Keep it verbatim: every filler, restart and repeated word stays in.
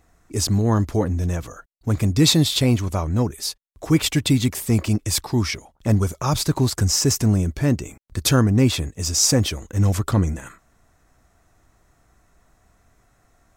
is more important than ever. When conditions change without notice, quick strategic thinking is crucial. And with obstacles consistently impending, determination is essential in overcoming them.